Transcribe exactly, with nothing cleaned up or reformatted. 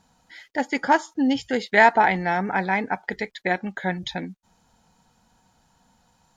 dass die Kosten nicht durch Werbeeinnahmen allein abgedeckt werden könnten.